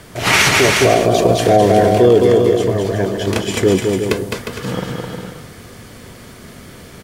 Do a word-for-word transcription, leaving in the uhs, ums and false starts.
That's what's wrong with our blood. That's why we're having so much trouble.